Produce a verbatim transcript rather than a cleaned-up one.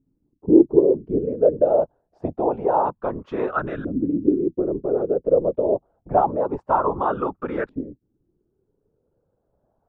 ખોખો, ગિલ્લી દંડા, સિતોલિયા, કંચે અને લંગડી જેવી પરંપરાગત રમતો ગ્રામ્ય વિસ્તારોમાં લોકપ્રિય છે.